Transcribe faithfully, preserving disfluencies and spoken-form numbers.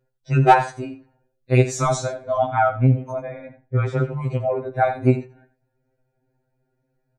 که وقتی احساس ناامنی میکنه یا احساس میکنه که مورد تهدید